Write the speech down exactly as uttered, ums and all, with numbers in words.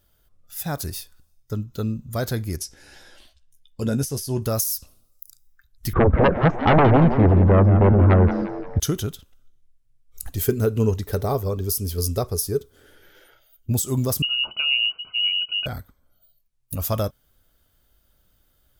Fertig. Dann, dann weiter geht's. Und dann ist das so, dass die komplett, fast alle Rentiere, die da sind, werden halt getötet. Die finden halt nur noch die Kadaver und die wissen nicht, was denn da passiert. Muss irgendwas mit... Ja. Der Vater